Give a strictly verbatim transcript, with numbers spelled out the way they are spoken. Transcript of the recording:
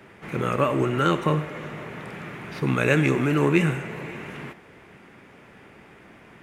كما رأوا الناقة ثم لم يؤمنوا بها.